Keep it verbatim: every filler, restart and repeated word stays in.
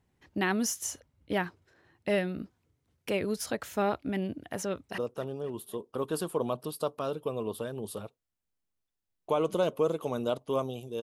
nærmest ja, øhm, gav udtryk for, men altså... También me gustó. Creo que ese formato está padre cuando lo saben usar. ¿Cuál otra me puedes recomendar tú a mí? De...